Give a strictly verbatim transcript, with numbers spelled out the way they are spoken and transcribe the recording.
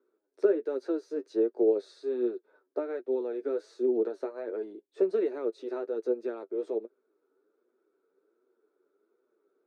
这里的测试结果是大概多了一个十五的伤害而已，虽然这里还有其他的增加啦，比如说我们